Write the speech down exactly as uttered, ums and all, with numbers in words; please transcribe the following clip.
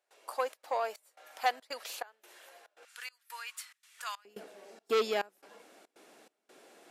Coed Poeth, Pen Rhiwllan, Briwfwyd doi, Ieuaf.